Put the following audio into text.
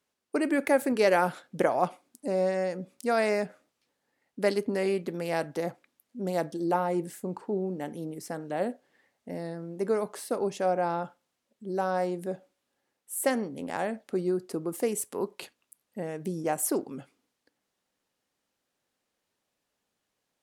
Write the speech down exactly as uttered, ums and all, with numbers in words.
Och det brukar fungera bra. Eh, jag är väldigt nöjd med, med live-funktionen i Newsendler. Eh, det går också att köra live-sändningar på YouTube och Facebook eh, via Zoom.